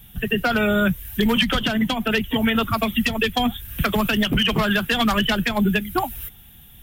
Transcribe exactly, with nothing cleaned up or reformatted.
C'était ça le, les mots du coach à la mi-temps. On savait que si on met notre intensité en défense, ça commence à venir plus dur pour l'adversaire. On a réussi à le faire en deuxième mi-temps.